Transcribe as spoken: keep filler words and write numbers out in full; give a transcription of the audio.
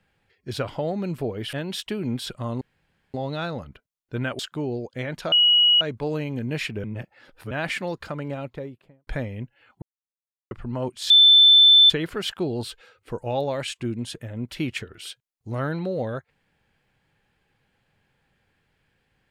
is a home and voice and students on Long Island. The Network School Anti-Bullying Initiative National Coming Out Day campaign to promote safer schools for all our students and teachers. Learn more